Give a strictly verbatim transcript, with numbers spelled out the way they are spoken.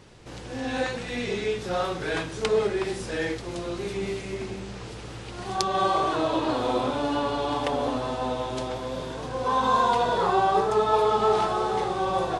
Et vitam venturi seculi.